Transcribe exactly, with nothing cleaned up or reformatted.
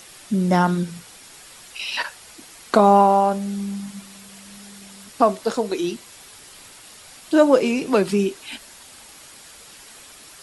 Năm. Con không, tôi không gợi ý. Tôi không gợi ý bởi vì